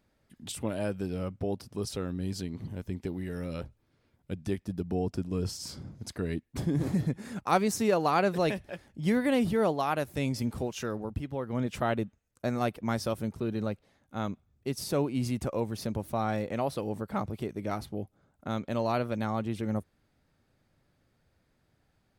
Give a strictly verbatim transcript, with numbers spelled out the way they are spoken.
Just want to add that uh, bulleted lists are amazing. I think that we are uh, addicted to bulleted lists. It's great. Obviously, a lot of like you're gonna hear a lot of things in culture where people are going to try to, and like myself included, like um, it's so easy to oversimplify and also overcomplicate the gospel. Um, and a lot of analogies are gonna